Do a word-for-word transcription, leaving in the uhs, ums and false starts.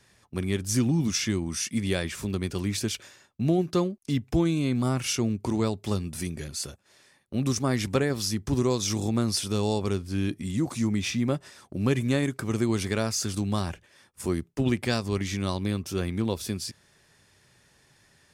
O marinheiro desilude os seus ideais fundamentalistas, montam e põem em marcha um cruel plano de vingança. Um dos mais breves e poderosos romances da obra de Yukio Mishima, O Marinheiro que Perdeu as Graças do Mar, foi publicado originalmente em mil novecentos